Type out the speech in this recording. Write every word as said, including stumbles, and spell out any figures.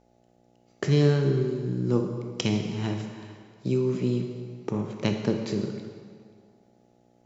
Clear look can have U V protectors too.